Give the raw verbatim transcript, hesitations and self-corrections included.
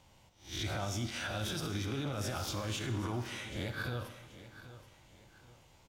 přichází. Ale přesto, když budeme na třeba ještě budou, jak